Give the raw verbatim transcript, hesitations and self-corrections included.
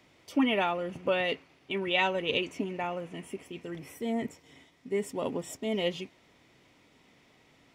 twenty dollars, but in reality eighteen dollars and sixty-three cents. This what was spent, as you